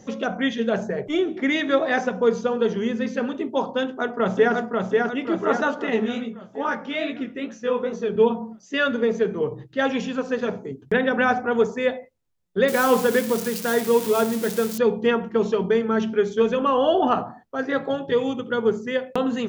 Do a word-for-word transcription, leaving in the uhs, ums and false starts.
os caprichos da S E C. Incrível essa posição da juíza, isso é muito importante para o processo, para o processo e que o processo termine com aquele que tem que ser o vencedor, sendo vencedor, que a justiça seja feita. Grande abraço para você. Legal saber que você está aí do outro lado me emprestando seu tempo, que é o seu bem mais precioso. É uma honra fazer conteúdo para você. Vamos em